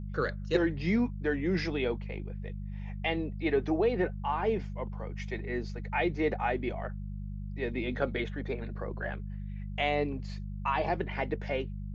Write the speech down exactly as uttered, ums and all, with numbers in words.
Correct. Yep. They're you they're usually okay with it. And you know, the way that I've approached it is like I did I B R, you know, the income-based repayment program, and I haven't had to pay